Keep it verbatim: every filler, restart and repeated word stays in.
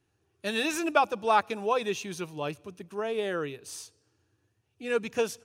And it isn't about the black and white issues of life, but the gray areas. You know, because